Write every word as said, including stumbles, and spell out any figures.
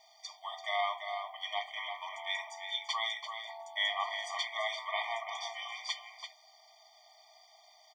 to work out when you're not feeling motivated to eat right. And I'm here to tell you guys what I have those feelings.